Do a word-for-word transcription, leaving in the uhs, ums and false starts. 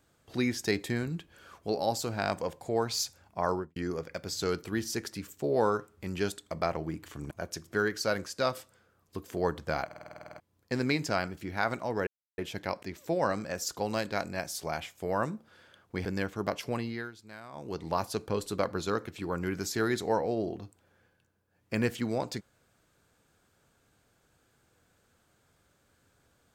Please stay tuned. We'll also have, of course, our review of episode three sixty-four in just about a week from now. That's very exciting stuff. Look forward to that. In the meantime, if you haven't already, check out the forum at skullknight.net slash forum. We've been there for about twenty years now with lots of posts about Berserk if you are new to the series or old. And if you want to